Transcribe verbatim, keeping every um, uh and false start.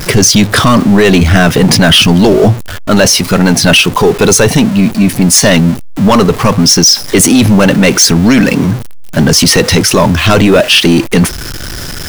because you can't really have international law unless you've got an international court. But as I think you, you've been saying, one of the problems is, is even when it makes a ruling, and as you said, it takes long, how do you actually enforce